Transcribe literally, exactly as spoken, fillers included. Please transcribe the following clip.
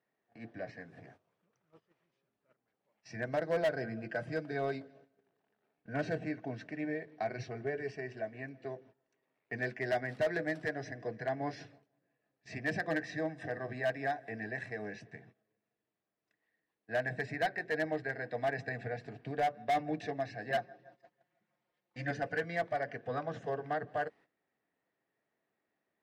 y Plasencia. Sin embargo, la reivindicación de hoy no se circunscribe a resolver ese aislamiento en el que lamentablemente nos encontramos sin esa conexión ferroviaria en el eje oeste. La necesidad que tenemos de retomar esta infraestructura va mucho más allá y nos apremia para que podamos formar parte